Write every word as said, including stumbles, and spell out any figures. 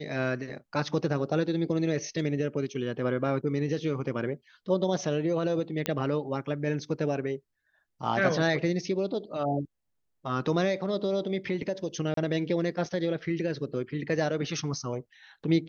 আহ, দে- কাজ করতে থাকো, তাহলে তো তুমি কোনোদিনও অ্যাসিস্ট্যান্ট ম্যানেজার পদে চলে যেতে পারবে বা হয়তো ম্যানেজার হতে পারবে। তখন তোমার স্যালারিও ভালো হবে, তুমি একটা ভালো ওয়ার্ক লাইফ ব্যালেন্স করতে পারবে। আর হ্যাঁ তাছাড়া একটা জিনিস কি বলতো, আহ, তোমার এখনো ধরো তুমি ফিল্ড কাজ করছো না, কারণ ব্যাংকে অনেক কাজ থাকে যেগুলো ফিল্ড কাজ করতে হয়, ফিল্ড কাজে আরো বেশি সমস্যা হয়। তুমি